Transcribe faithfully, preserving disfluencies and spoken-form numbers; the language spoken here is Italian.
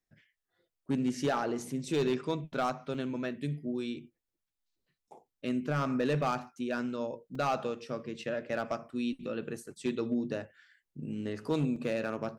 Quindi si ha l'estinzione del contratto nel momento in cui entrambe le parti hanno dato ciò che c'era, che era pattuito, le prestazioni dovute nel con- che erano pattuite